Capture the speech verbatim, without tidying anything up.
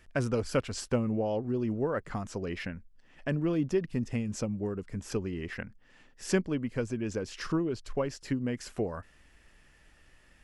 as though such a stone wall really were a consolation, and really did contain some word of conciliation, simply because it is as true as twice two makes four.